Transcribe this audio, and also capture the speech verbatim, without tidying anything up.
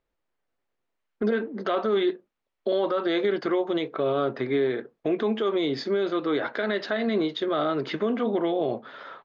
근데 나도, 이- 어, 나도 얘기를 들어보니까 되게 공통점이 있으면서도 약간의 차이는 있지만, 기본적으로